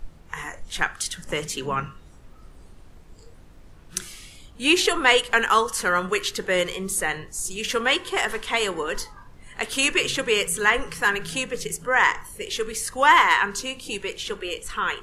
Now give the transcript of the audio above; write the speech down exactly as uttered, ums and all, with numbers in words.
uh, chapter thirty-one. You shall make an altar on which to burn incense. You shall make it of acacia wood. A cubit shall be its length, and a cubit its breadth. It shall be square, and two cubits shall be its height.